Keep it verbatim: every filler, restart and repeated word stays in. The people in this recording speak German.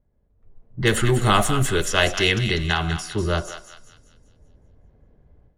Der Flughafen führt seitdem den Namenszusatz.